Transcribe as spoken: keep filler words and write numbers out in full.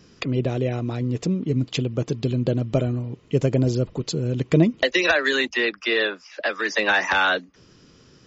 ሜዳሊያ ማግኘትም የምትችልበት እድል እንደነበረ ነው የተገነዘብኩት። ልክ ነኝ? I think I really did give everything I had.